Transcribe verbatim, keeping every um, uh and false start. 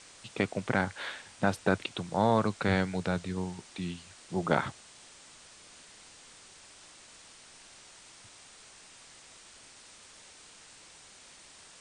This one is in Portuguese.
que quer comprar na cidade que tu mora ou quer mudar de, lu- de lugar?